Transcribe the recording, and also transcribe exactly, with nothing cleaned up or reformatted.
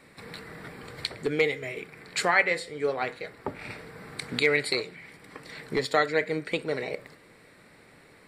The Minute Maid. Try this and you'll like it. Guaranteed. Your Star Trek and pink lemonade.